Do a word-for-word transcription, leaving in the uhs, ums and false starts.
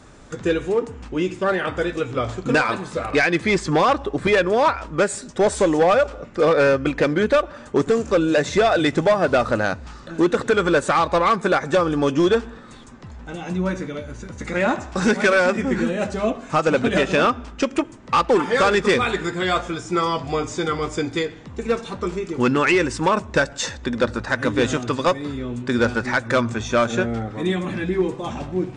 التليفون ويجيك ثاني عن طريق الفلاش. نعم يعني في سمارت وفي انواع، بس توصل الواير بالكمبيوتر وتنقل الاشياء اللي تباها داخلها، وتختلف الاسعار طبعا في الاحجام اللي موجوده. انا عندي وايد ذكريات ذكريات ذكريات شباب. هذا الابلكيشن ها شوف شوف على طول ثانيتين يطلع لك ذكريات في السناب مال سنه مال سنتين، تقدر تحط الفيديو. والنوعيه السمارت تاتش تقدر تتحكم فيها، شوف تضغط تقدر تتحكم في الشاشه. يعني يوم رحنا ليو طاح عبود